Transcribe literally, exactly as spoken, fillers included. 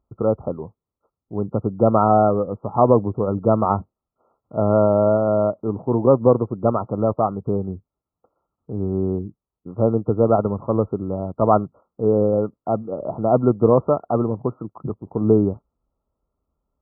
ذكريات حلوه وانت في الجامعه، صحابك بتوع الجامعه، آه الخروجات برضو في الجامعه كان لها طعم تاني. إيه، فاهم انت ازاي بعد ما نخلص ال- طبعا إيه، قبل- احنا قبل الدراسه، قبل ما نخش الك- الكليه